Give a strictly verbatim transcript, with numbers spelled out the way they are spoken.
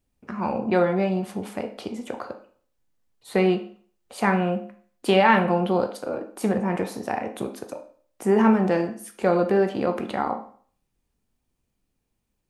然后有人愿意付费，其实就可以。所以像结案工作者基本上就是在做这种，只是他们的 scalability 又比较